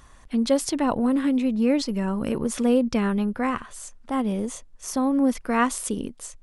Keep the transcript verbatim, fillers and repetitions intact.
and just about one hundred years ago it was laid down in grass, that is, sown with grass seeds.